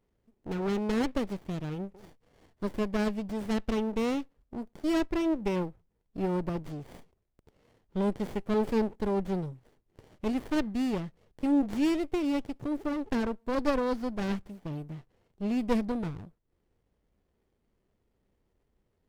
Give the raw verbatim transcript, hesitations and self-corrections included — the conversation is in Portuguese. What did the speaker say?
Não é nada diferente. Você deve desaprender o que aprendeu, Yoda disse. Luke se concentrou de novo. Ele sabia que um dia ele teria que confrontar o poderoso Darth Vader, líder do mal.